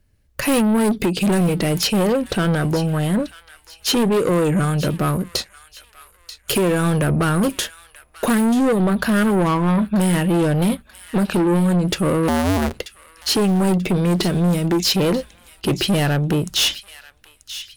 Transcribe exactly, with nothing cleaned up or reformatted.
Ka ing'wec pi kilomita acel taun abong'wen, ci ibi o i roundabout. Ki roundabout, kwany yo ma kato woko me aryone ma kilwongo ni Toll Road, ci ing'wec pi mita mia abicel ki pyera abic.